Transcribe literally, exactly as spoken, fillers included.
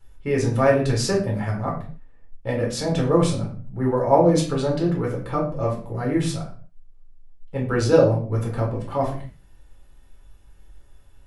He is invited to sit in a hammock, and at Santa Rosa we were always presented with a cup of guayusa, in Brazil with a cup of coffee.